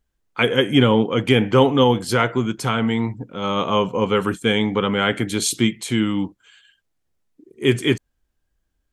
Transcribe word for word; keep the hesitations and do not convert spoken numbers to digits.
I, I you know, again, don't know exactly the timing uh, of of everything, but I mean, I could just speak to it. It's